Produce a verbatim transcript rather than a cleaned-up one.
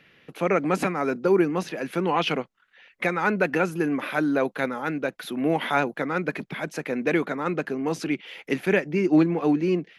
اتفرج مثلا على الدوري المصري ألفين وعشرة، كان عندك غزل المحله، وكان عندك سموحه، وكان عندك اتحاد سكندري، وكان عندك المصري. الفرق دي والمقاولين،